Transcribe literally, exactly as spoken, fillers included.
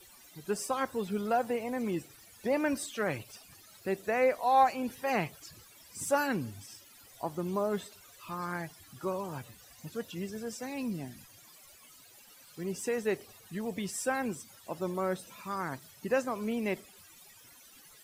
The disciples who love their enemies demonstrate that they are in fact sons of the Most High God. That's what Jesus is saying here. When he says that you will be sons of the Most High, he does not mean that